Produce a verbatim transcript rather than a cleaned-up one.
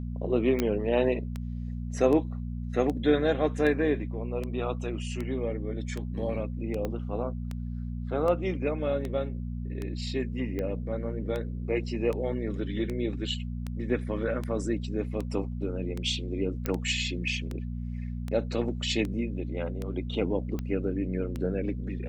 Vallahi bilmiyorum yani tavuk tavuk döner Hatay'da yedik. Onların bir Hatay usulü var böyle çok Hı hı. baharatlı yağlı falan. Fena değildi ama hani ben e, şey değil ya ben hani ben belki de on yıldır yirmi yıldır bir defa ve en fazla iki defa tavuk döner yemişimdir ya da tavuk şiş yemişimdir. Ya tavuk şey değildir yani öyle kebaplık ya da bilmiyorum dönerlik bir